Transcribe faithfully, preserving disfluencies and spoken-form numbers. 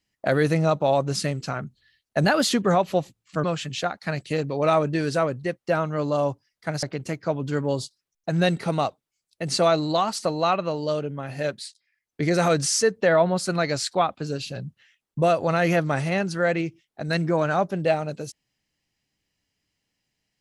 everything up all at the same time. And that was super helpful for a motion shot kind of kid. But what I would do is I would dip down real low, kind of so I could take a couple dribbles and then come up. And so I lost a lot of the load in my hips because I would sit there almost in like a squat position. But when I have my hands ready and then going up and down at the